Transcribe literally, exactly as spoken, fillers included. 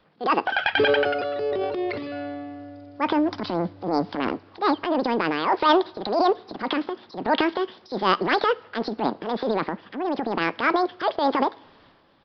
Who does it? Welcome to Pottering with me, Tom Allen. Today, I'm going to be joined by my old friend. She's a comedian, she's a podcaster, she's a broadcaster, she's a writer, and she's brilliant. Her name's Susie Russell. And we're going to be talking about gardening, her experience of it,